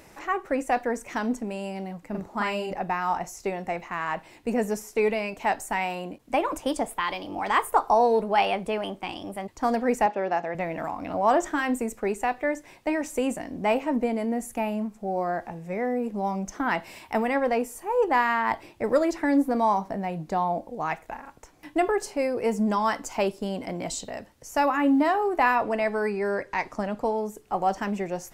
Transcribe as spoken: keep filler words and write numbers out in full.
I've had preceptors come to me and have complained about a student they've had because the student kept saying, they don't teach us that anymore. That's the old way of doing things. And telling the preceptor that they're doing it wrong. And a lot of times these preceptors, they are seasoned. They have been in this game for a very long time. And whenever they say that, it really turns them off and they don't like that. Number two is not taking initiative. So I know that whenever you're at clinicals, a lot of times you're just